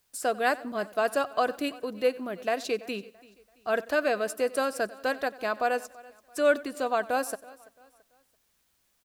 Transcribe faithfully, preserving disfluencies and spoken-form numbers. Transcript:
सगळ्यांत म्हत्वाचो अर्थीक उद्येग म्हटल्यार शेती अर्थवेवस्थेचो सत्तर टक्क्यांपरस चड तिचो वांटो आसा.